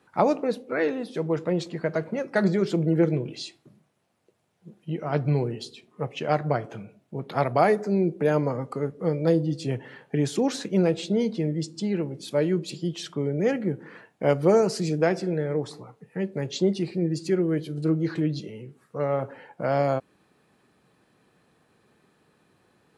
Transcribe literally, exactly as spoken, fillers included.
А вот мы справились, все, больше панических атак нет. Как сделать, чтобы не вернулись? И одно есть. Вообще Арбайтен. Вот Арбайтен, прямо найдите ресурс и начните инвестировать свою психическую энергию в созидательное русло. Понимаете? Начните их инвестировать в других людей, в